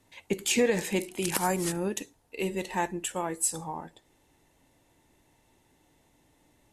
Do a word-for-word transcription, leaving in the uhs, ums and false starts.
It could have hit the high note if it hadn't tried so hard.